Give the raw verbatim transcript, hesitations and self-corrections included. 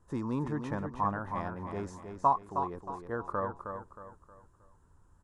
She leaned her chin upon her hand and gazed thoughtfully at the scarecrow.